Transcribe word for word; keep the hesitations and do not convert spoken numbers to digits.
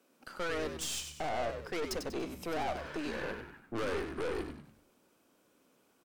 encourage uh, creativity throughout the year. Right, right.